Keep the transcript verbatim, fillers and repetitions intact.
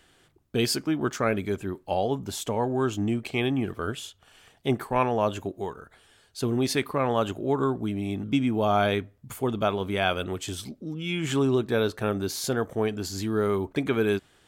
Basically, we're trying to go through all of the Star Wars new canon universe in chronological order. So when we say chronological order, we mean B B Y, before the Battle of Yavin, which is usually looked at as kind of this center point, this zero. Think of it as